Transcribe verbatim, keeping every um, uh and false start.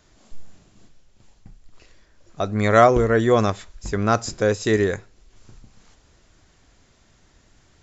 адмиралы районов семнадцатая серия